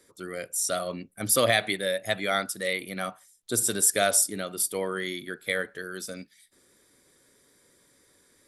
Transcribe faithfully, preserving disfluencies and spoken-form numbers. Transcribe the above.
through it. So um, I'm so happy to have you on today, you know, just to discuss, you know, the story, your characters, and